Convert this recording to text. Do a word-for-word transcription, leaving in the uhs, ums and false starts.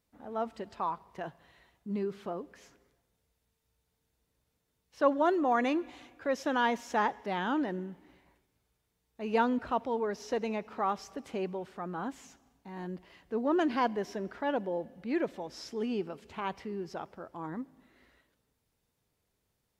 I love to talk to new folks. So one morning, Chris and I sat down, and a young couple were sitting across the table from us, and the woman had this incredible, beautiful sleeve of tattoos up her arm.